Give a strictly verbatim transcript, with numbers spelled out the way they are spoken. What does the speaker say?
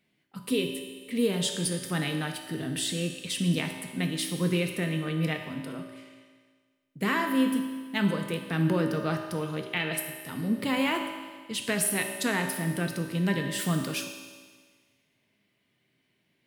A két kliens között van egy nagy különbség, és mindjárt meg is fogod érteni, hogy mire gondolok. Dávid nem volt éppen boldog attól, hogy elvesztette a munkáját, és persze családfenntartóként nagyon is fontos